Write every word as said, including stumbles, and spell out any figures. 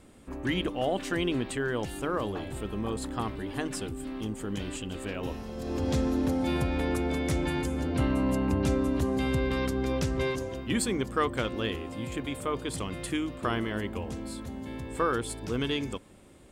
Read all training material thoroughly for the most comprehensive information available. Using the ProCut lathe, you should be focused on two primary goals. First, limiting the